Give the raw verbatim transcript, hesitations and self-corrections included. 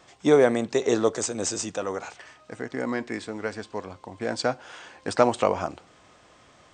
y obviamente es lo que se necesita lograr. Efectivamente, Edison, gracias por la confianza. Estamos trabajando.